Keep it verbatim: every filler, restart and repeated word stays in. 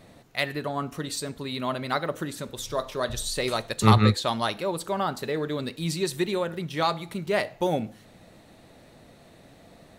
edited on pretty simply, you know what I mean? I got a pretty simple structure. I just say like the topic. Mm-hmm. So I'm like, yo, what's going on? Today we're doing the easiest video editing job you can get. Boom.